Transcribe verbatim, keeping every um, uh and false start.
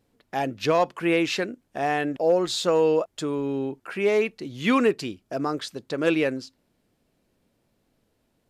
and job creation, and also to create unity amongst the Tamilians.